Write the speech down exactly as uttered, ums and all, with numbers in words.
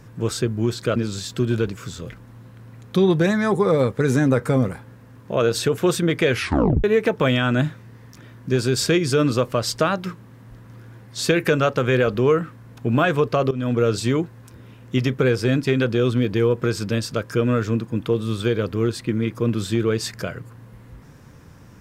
você busca nos estudos da difusora. Tudo bem, meu uh, presidente da Câmara? Olha, se eu fosse me queixar, eu teria que apanhar, né? dezesseis anos afastado, ser candidato a vereador, o mais votado da União Brasil, e de presente ainda Deus me deu a presidência da Câmara junto com todos os vereadores que me conduziram a esse cargo.